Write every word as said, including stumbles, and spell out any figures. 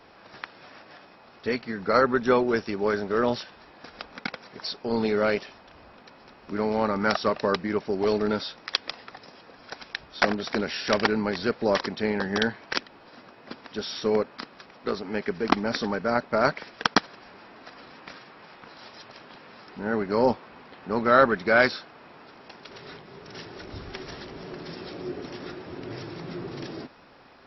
Take your garbage out with you, boys and girls. It's only right. We don't want to mess up our beautiful wilderness. So I'm just going to shove it in my Ziploc container here, just so it doesn't make a big mess of my backpack. There we go. No garbage, guys.